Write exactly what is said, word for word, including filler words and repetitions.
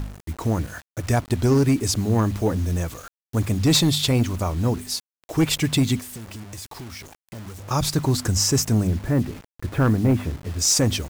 corner, adaptability is more important than ever. When conditions change without notice, quick strategic thinking is crucial. And with obstacles consistently impending, determination is essential.